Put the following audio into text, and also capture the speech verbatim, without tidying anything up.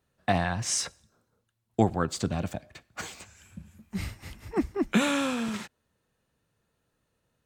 ass, or words to that effect.